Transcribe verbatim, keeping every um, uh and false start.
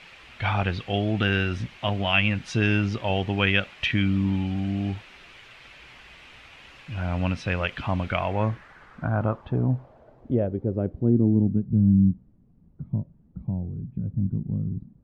God, as old as Alliances all the way up to, I want to say like Kamigawa add up to. Yeah, because I played a little bit during co- college, I think it was.